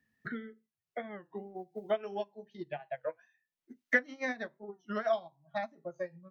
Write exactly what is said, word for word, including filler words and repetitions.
คือเออกูกูก็รู้ว่ากูผิดอะแต่ก็ก็นี่ไงเดี๋ยวกูช่วยออกห้าสิบเปอร์เซ็นต์